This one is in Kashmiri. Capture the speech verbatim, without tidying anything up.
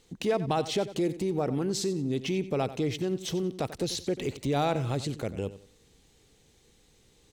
کیا بادشاہ کیرتی ورمن سٕنٛدۍ نیٚچِوۍ پلاکشین ژھُن تختس پٮ۪ٹھ اختیار حٲصِل کرنہٕ